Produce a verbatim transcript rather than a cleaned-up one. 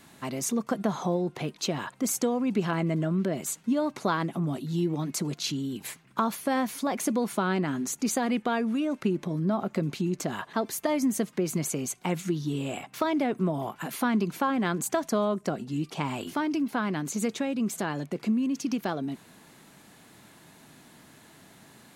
Look at the whole picture, the story behind the numbers, your plan and what you want to achieve. Our fair, flexible finance, decided by real people, not a computer, helps thousands of businesses every year. Find out more at finding finance dot org dot U K. Finding Finance is a trading style of the Community Development